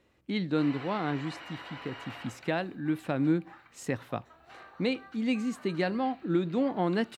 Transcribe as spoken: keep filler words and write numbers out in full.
Il donne droit à un justificatif fiscal, le fameux CERFA. Mais il existe également le don en nature.